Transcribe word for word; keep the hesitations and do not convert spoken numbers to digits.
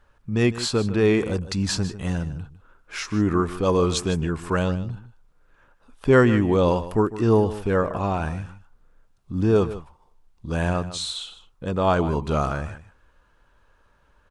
Make someday a decent end, shrewder fellows than your friend. Fare you well, for ill fare I. Live, lads, and I will die.